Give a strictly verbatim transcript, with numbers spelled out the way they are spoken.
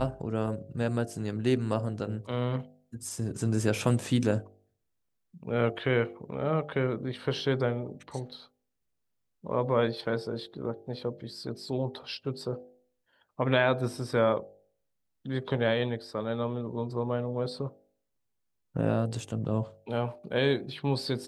oder mehrmals in ihrem Leben machen, dann Mhm. s- sind es ja schon viele. Ja, okay. Ja, okay. Ich verstehe deinen Punkt. Aber ich weiß ehrlich gesagt nicht, ob ich es jetzt so unterstütze. Aber naja, das ist ja, wir können ja eh nichts dran ändern mit unserer Meinung, weißt du? Ja, das stimmt auch. Ja, ey, ich muss jetzt